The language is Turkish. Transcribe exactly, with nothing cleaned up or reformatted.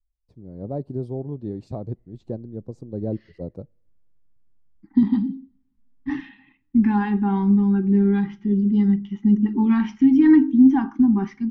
Gitmiyor ya. Belki de zorlu diye hitap etmiyor. Hiç kendim yapasım da gelmiyor zaten. Galiba ondan olabilir, uğraştırıcı bir yemek kesinlikle. Uğraştırıcı yemek deyince aklıma başka